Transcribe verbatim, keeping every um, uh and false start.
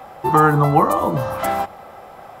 bird in the world.